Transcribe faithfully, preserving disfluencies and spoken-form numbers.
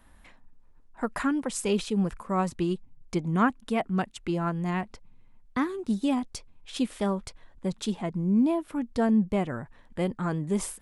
Her conversation with Crosby did not get much beyond that, and yet she felt that she had never done better than on this